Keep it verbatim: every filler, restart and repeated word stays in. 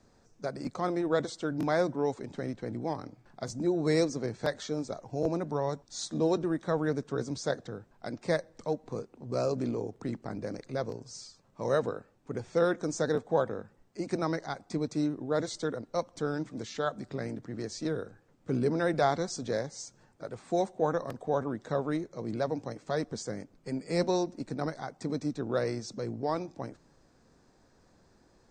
that the economy registered mild growth in twenty twenty-one, as new waves of infections at home and abroad slowed the recovery of the tourism sector and kept output well below pre-pandemic levels. However, for the third consecutive quarter, economic activity registered an upturn from the sharp decline the previous year. Preliminary data suggests that the fourth quarter-on-quarter recovery of eleven point five percent enabled economic activity to rise by one point